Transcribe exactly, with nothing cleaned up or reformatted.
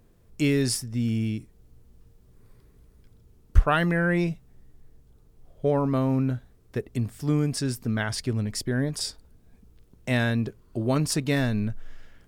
is the primary hormone that influences the masculine experience. And once again,